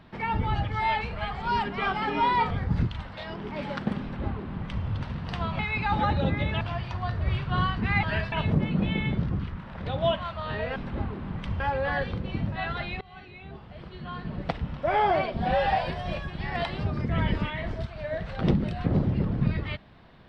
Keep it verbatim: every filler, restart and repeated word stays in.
Got one, Bray. Good job, here we go, one, three. You one, three, you got. All right, take it. Got one. Come on. All you, all you. Issues on. Hey, hey. You ready?